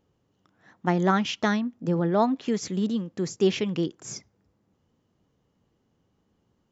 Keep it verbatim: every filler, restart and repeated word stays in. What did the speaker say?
By lunchtime there were long queues leading to station gates.